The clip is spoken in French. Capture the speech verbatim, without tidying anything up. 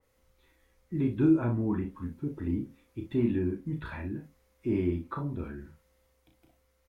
Les deux hameaux les plus peuplés étaient le Hutrel et Candolle.